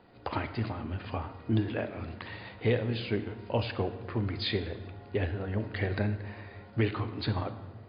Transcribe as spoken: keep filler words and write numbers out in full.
Prægtig ramme fra middelalderen her ved Sø og Skov på Midtsjælland. Jeg hedder Jon Kaldan. Velkommen til Radio